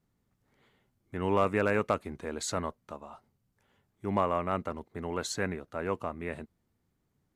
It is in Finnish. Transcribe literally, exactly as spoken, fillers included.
Minulla on vielä jotakin teille sanottavaa. Jumala on antanut minulle sen, jota joka miehen